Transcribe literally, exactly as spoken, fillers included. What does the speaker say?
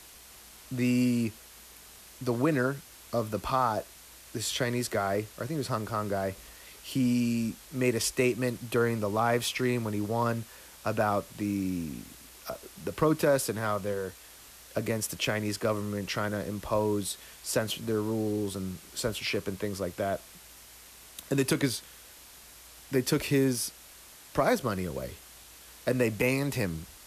the the winner of the pot, this Chinese guy, or I think it was Hong Kong guy, he made a statement during the live stream when he won about the uh, the protests and how they're against the Chinese government trying to impose censor their rules and censorship and things like that. And they took his they took his prize money away, and they banned him